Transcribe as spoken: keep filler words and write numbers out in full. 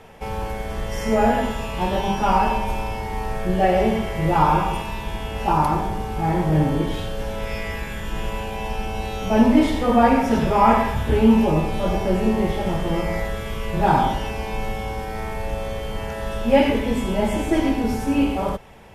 स्वर, अलंकार, लय, राग, ताल, and bandish. Bandish provides a broad framework for the presentation of a rag. Yet it is necessary to see a